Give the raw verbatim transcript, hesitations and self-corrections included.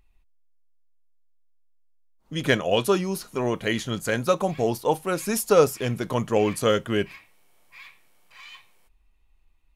We can also use the rotational sensor composed of resistors in the control circuit.